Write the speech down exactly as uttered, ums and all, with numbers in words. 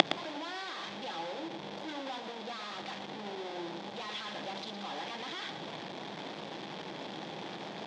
เป็นว่าเดี๋ยวคุณลุงลองดูยากับดูยาทากับยากินก่อนแล้วกันนะคะ